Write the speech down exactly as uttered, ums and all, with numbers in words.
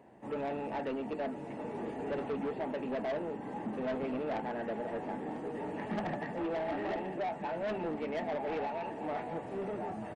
Dengan adanya kita dari tujuh sampai tiga tahun dengan kayak gini nggak akan ada berasa. Kehilangan enggak, kangen mungkin ya kalau kehilangan.